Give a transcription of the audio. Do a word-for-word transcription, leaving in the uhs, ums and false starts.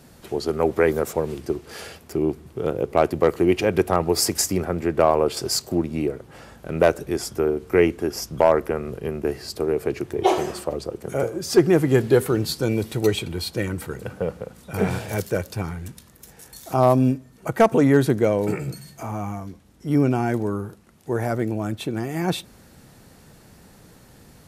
it was a no-brainer for me to, to uh, apply to Berkeley, which at the time was sixteen hundred dollars a school year. And that is the greatest bargain in the history of education, as far as I can tell. Uh, significant difference than the tuition to Stanford uh, at that time. Um, a couple of years ago, um, you and I were, were having lunch, and I asked